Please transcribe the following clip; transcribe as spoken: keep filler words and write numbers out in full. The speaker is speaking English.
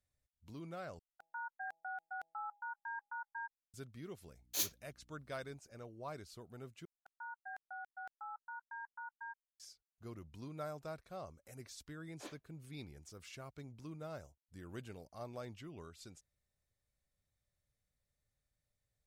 Blue Nile does it beautifully with expert guidance and a wide assortment of jewelry. Go to Blue Nile dot com and experience the convenience of shopping Blue Nile, the original online jeweler since